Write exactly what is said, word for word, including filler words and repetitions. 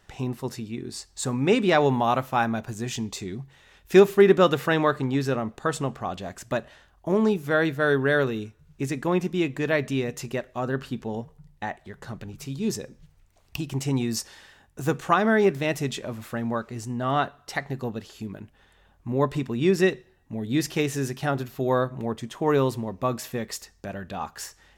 painful to use. So maybe I will modify my position too. Feel free to build a framework and use it on personal projects, but only very, very rarely is it going to be a good idea to get other people at your company to use it. He continues, the primary advantage of a framework is not technical but human. More people use it, more use cases accounted for, more tutorials, more bugs fixed, better docs.